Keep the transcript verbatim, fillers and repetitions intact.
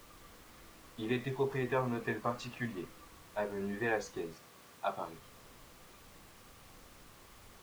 Il était propriétaire d'un hôtel particulier, avenue Vélasquez, à Paris.